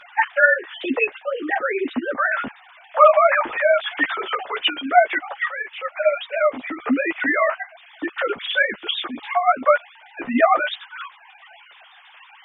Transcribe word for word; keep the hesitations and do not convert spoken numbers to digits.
He basically never eats the brown. Well, I only asked because of witches' magical traits are passed down through the matriarch. It could have saved us some time, but to be honest,